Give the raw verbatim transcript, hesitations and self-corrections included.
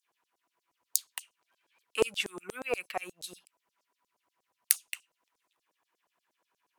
Ejò lórí ẹ̀ka igi.